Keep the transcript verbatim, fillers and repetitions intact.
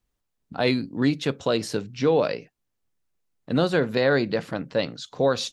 I reach a place of joy. And those are very different things. Coarse